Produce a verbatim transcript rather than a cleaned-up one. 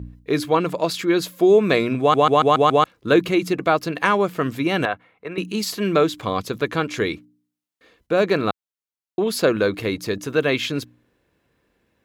is one of Austria's four main wineries, located about an hour from Vienna in the easternmost part of the country. Burgenland is also located to the nation's